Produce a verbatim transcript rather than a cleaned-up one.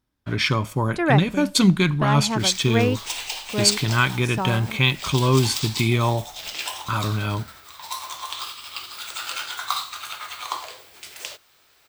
Got a show for it. Directly. And they've had some good but rosters too. Great, great Just cannot get it song. done. Can't close the deal. I don't know.